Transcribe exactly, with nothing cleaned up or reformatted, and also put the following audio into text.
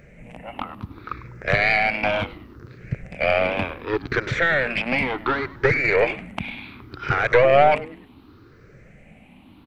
And uh, uh, it concerns me a great deal. I don't want